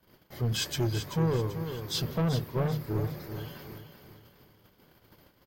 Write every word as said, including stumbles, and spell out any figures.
French to the core, symphonic rock group.